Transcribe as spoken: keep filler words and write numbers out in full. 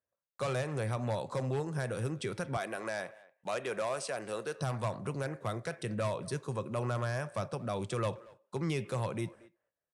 Có lẽ người hâm mộ không muốn hai đội hứng chịu thất bại nặng nề, bởi điều đó sẽ ảnh hưởng tới tham vọng rút ngắn khoảng cách trình độ giữa khu vực Đông Nam Á và top đầu châu lục, cũng như cơ hội đi